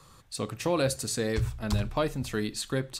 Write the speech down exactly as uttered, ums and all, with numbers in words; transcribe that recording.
So Control S to save, and then Python three script